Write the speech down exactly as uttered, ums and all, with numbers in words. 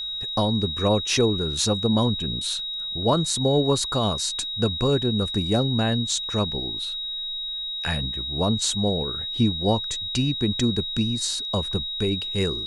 On the broad shoulders of the mountains once more was cast the burden of the young man's troubles, and once more he walked deep into the peace of the big hills.